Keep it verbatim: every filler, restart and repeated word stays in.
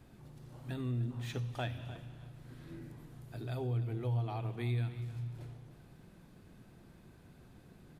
من شقين: الأول باللغة العربية